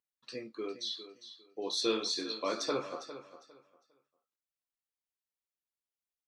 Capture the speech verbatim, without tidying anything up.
goods or services by telephone.